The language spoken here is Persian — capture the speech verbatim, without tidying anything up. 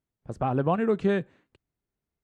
پس پهلوانی رو که